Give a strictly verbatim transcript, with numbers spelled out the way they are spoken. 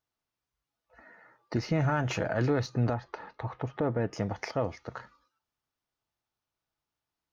Дэлхийн хаанч аливаа стандарт тогтвортой байдлын баталгаа болдог.